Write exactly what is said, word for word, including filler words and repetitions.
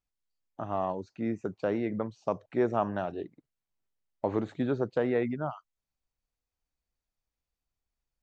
हाँ, उसकी सच्चाई एकदम सबके सामने आ जाएगी। और फिर उसकी जो सच्चाई आएगी ना।